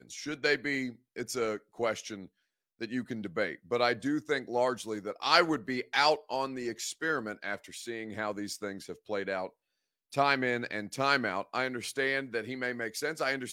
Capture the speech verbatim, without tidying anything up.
Should they be? It's a question that you can debate. But I do think largely that I would be out on the experiment after seeing how these things have played out time in and time out. I understand that he may make sense. I understand